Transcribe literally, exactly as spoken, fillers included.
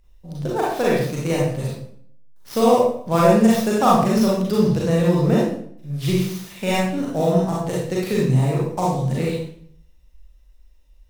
Det ble forelsket i jenter. Så var det neste tanken som dumpet ned i hodet min, vissheten om at dette kunne jeg jo aldri.